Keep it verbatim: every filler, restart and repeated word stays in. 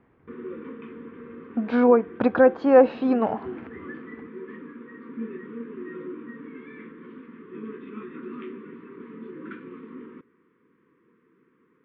Джой, прекрати Афину.